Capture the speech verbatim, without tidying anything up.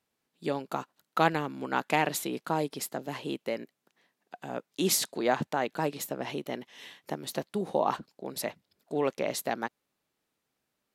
jonka kananmuna kärsii kaikista vähiten ö, iskuja tai kaikista vähiten tämmöistä tuhoa, kun se kulkee sitä